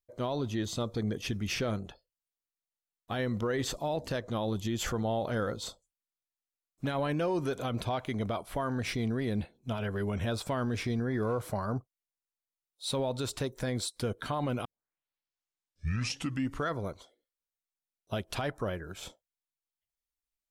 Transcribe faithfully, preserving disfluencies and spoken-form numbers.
Technology is something that should be shunned. I embrace all technologies from all eras. Now, I know that I'm talking about farm machinery, and not everyone has farm machinery or a farm, so I'll just take things to common used to be prevalent, like typewriters.